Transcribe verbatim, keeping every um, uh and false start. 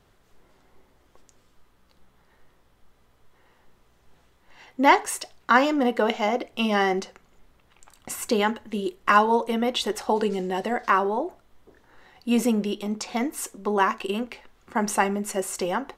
Next, I am going to go ahead and stamp the owl image that's holding another owl using the Intense Black ink from Simon Says Stamp.